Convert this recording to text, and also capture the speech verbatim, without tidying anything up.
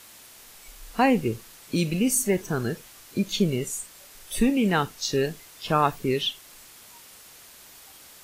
Haydi iblis ve tanık ikiniz tüm inatçı, kafir,